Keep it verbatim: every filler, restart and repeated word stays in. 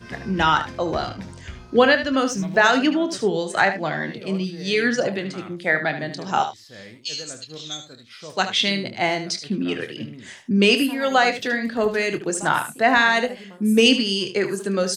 not alone. One of the most valuable tools I've learned in the years I've been taking care of my mental health is reflection and community. Maybe your life during COVID was not bad. Maybe it was the most